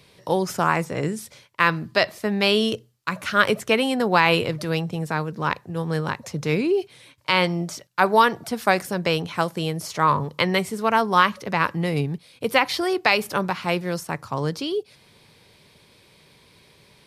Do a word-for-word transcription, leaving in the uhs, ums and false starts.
all sizes. Um, but for me, I can't, it's getting in the way of doing things I would like normally like to do. And I want to focus on being healthy and strong. And this is what I liked about Noom. It's actually based on behavioral psychology.